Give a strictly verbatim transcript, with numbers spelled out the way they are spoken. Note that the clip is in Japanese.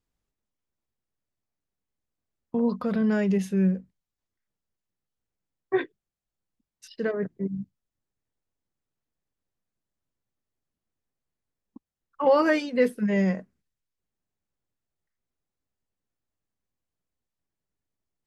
わからないです。調べてみる。かわいいですね。